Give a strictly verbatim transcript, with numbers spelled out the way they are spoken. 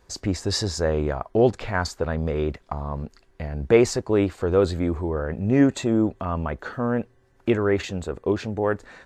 This piece, this is a uh, old cast that I made, um, and basically for those of you who are new to um, my current iterations of ocean boards,